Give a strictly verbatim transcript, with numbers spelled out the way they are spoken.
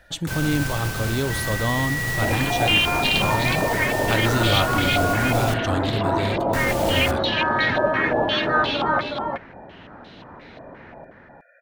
می‌کنیم با همکاری استادان فرهنگ شریف‌پور، پرویز یاحق‌میردانی و جهانگیر ملک.